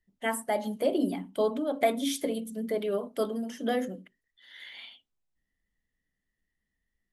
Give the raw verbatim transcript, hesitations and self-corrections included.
Para a cidade inteirinha. Todo, até distrito do interior, todo mundo estuda junto.